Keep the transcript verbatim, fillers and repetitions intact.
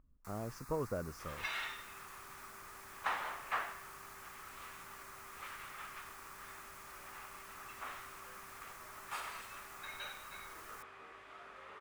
I suppose that is so.